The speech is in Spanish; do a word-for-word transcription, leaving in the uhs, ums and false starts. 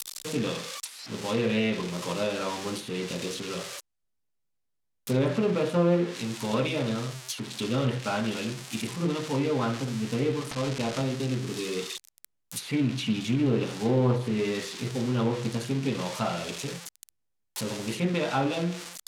Quello lo podía ver porque me acordaba de Dragon Ball Z, qué sé yo. Pero después lo empecé a ver en coreano, subtitulado en español, y te juro que no podía aguantar. Me pedía por favor que apague tele porque sé el chillido de las voces, es como una voz que está siempre enojada, ¿viste? O sea, como que siempre hablan